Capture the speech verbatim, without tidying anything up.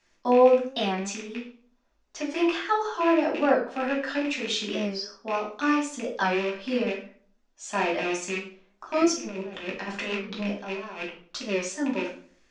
Old Auntie, to think how hard at work for her country she is, while I sit idle here," sighed Elsie, closing the letter after reading it aloud to the assembled.